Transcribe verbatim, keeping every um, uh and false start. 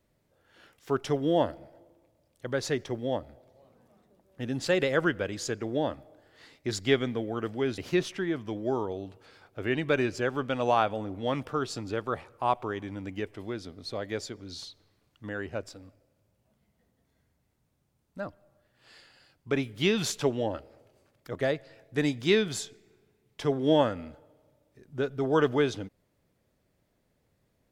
For to one, everybody say to one. He didn't say to everybody, he said to one, is given the word of wisdom. The history of the world, of anybody that's ever been alive, only one person's ever operated in the gift of wisdom. So I guess it was Mary Hudson. No. But he gives to one, okay? Then he gives to one the, the word of wisdom.